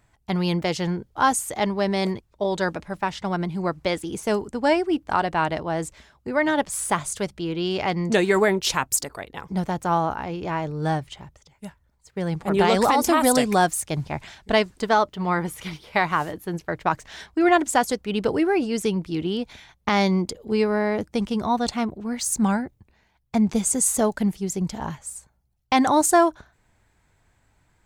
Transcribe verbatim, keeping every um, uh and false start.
And we envision us and women, older but professional women who were busy. So the way we thought about it was we were not obsessed with beauty. And no, you're wearing chapstick right now. No, that's all. I yeah, I love chapstick. Yeah. It's really important. And you but I also fantastic. really love skincare. But I've developed more of a skincare habit since Birchbox. We were not obsessed with beauty, but we were using beauty. And we were thinking all the time, we're smart. And this is so confusing to us. And also,